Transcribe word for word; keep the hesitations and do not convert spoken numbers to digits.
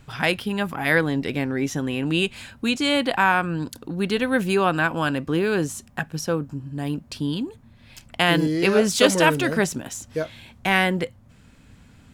High King of Ireland again recently, and we we did um we did a review on that one. I believe it was episode nineteen, and yeah, it was just after Christmas. Yep. And